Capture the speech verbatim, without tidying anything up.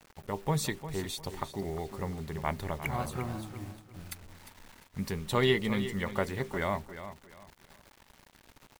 몇 번씩 베이비시터 바꾸고 그런 분들이 많더라고요. 아, 아무튼 저희 얘기는 좀 여기까지 했고요.